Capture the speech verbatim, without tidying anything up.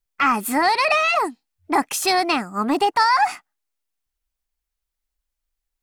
アズールレーン、ろくしゅうねんおめでとう。